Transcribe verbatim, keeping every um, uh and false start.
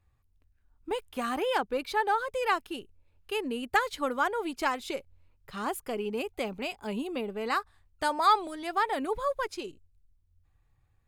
મેં ક્યારેય અપેક્ષા નહોતી રાખી કે નેતા છોડવાનું વિચારશે, ખાસ કરીને તેમણે અહીં મેળવેલા તમામ મૂલ્યવાન અનુભવ પછી.